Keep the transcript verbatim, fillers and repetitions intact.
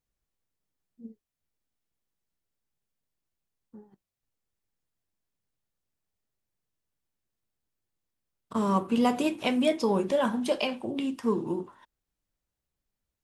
Ừ. Ừ. Ờ, Pilates em biết rồi, tức là hôm trước em cũng đi thử.